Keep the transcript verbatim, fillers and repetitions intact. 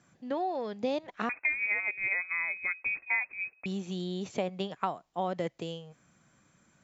No, then I busy sending out all the thing.